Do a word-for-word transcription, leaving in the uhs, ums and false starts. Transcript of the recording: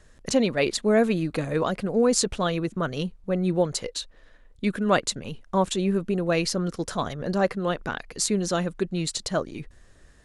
At any rate, wherever you go, I can always supply you with money when you want it. You can write to me after you have been away some little time, and I can write back as soon as I have good news to tell you.